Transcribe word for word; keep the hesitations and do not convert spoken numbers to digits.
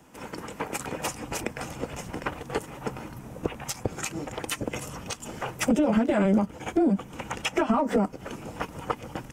我记得我还点了一个，嗯，这好好吃。